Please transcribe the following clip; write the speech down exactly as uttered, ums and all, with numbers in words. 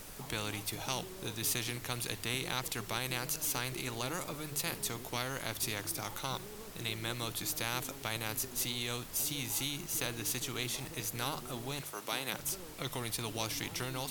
ability to help. The decision comes a day after Binance signed a letter of intent to acquire F T X dot com. In a memo to staff, Binance C E O C Z said the situation is not a win for Binance. According to the Wall Street Journal,